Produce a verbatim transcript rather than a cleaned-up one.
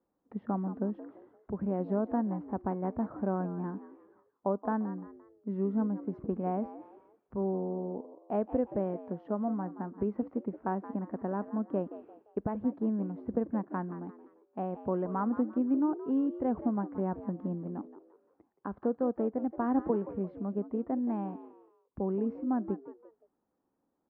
του σώματος που χρειαζόταν στα παλιά τα χρόνια, όταν ζούσαμε στις σπηλιές, που έπρεπε το σώμα μας να μπει σε αυτή τη φάση για να καταλάβουμε «ΟΚ, okay, υπάρχει κίνδυνος, τι πρέπει να κάνουμε, ε, πολεμάμε τον κίνδυνο ή τρέχουμε μακριά από τον κίνδυνο». Αυτό τότε ήταν πάρα πολύ χρήσιμο, γιατί ήταν ε, πολύ σημαντικό